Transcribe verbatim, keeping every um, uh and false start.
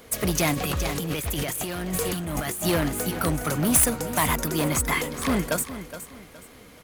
Brillante, investigación, innovación y compromiso para tu bienestar. Juntos, juntos.